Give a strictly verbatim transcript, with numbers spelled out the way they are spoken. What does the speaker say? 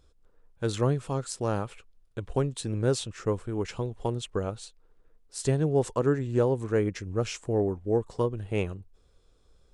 As Running Fox laughed and pointed to the medicine trophy which hung upon his breast, Standing Wolf uttered a yell of rage and rushed forward, war club in hand.